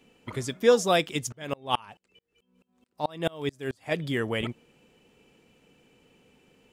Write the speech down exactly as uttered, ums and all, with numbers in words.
because it feels like it's been a lot. All I know is there's headgear waiting.